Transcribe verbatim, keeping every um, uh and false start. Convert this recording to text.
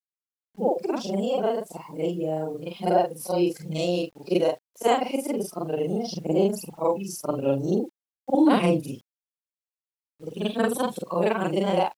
ممكن عشان هي بلد ساحلية وإن إحنا بقى بنصيف هناك وكده، بس أنا باحس الإسكندرانيين عشان كان ليّا ناس صحابي إسكندرانيين هم عادي، لكن إحنا مثلًا في القاهرة عندنا لأ،